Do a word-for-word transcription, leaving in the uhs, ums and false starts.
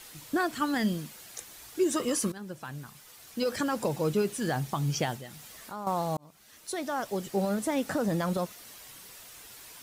那他们，例如说有什么样的烦恼？你有看到狗狗就会自然放下这样？哦，最大我我们在课程当中